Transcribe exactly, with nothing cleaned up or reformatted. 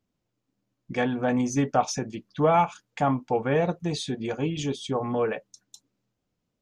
Galvanisé par cette victoire, Campoverde se dirige sur Mollet.